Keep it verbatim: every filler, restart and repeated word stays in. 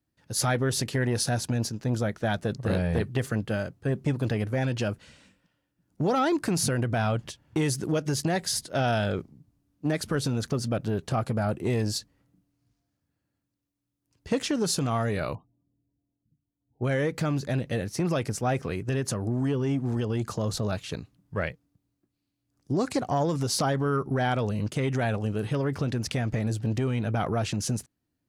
cybersecurity assessments and things like that that, that, right. that different uh, people can take advantage of. What I'm concerned about is what this next uh, next person in this clip is about to talk about is picture the scenario where it comes, and it, it seems like it's likely, that it's a really, really close election. Right. Look at all of the cyber rattling, cage rattling that Hillary Clinton's campaign has been doing about Russians since